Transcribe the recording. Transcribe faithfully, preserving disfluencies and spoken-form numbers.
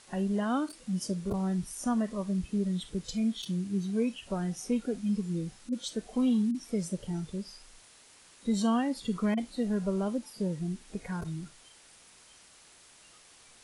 A last and sublime summit of impudence pretension is reached by a secret interview, which the Queen, says the Countess, desires to grant to her beloved servant, the Cardinal.